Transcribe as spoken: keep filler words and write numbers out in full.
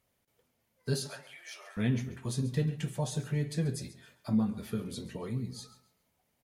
This unusual arrangement was intended to foster creativity among the firm's employees.